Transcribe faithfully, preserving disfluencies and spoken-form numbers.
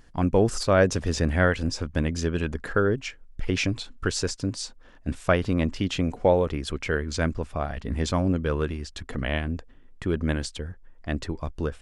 On both sides of his inheritance have been exhibited the courage, patience, persistence, and fighting and teaching qualities which are exemplified in his own abilities to command, to administer, and to uplift